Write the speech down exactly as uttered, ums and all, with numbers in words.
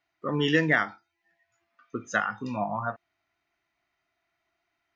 ก็มีเรื่องอยากปรึกษาคุณหมอครับ